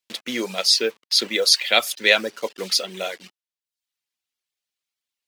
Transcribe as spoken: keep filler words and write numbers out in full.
und Biomasse sowie aus Kraft-Wärme-Kopplungsanlagen.